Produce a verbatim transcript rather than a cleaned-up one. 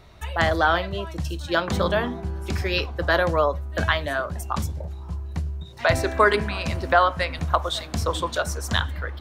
by allowing me to teach young children to create the better world that I know is possible. By supporting me in developing and publishing social justice math curriculum.